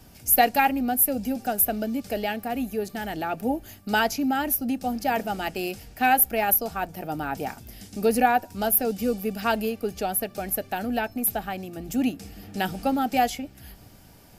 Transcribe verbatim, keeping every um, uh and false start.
સરકારની મત્સ્ય ઉદ્યોગ સંબંધિત કલ્યાણકારી યોજનાના લાભો માછીમાર સુધી પહોંચાડવા માટે ખાસ પ્રયાસો હાથ ધરવામાં આવ્યા। ગુજરાત મત્સ્ય ઉદ્યોગ વિભાગે કુલ ચોસઠ પોઈન્ટ સત્તાણું લાખની સહાયની મંજૂરીના હુકમ આપ્યા છે।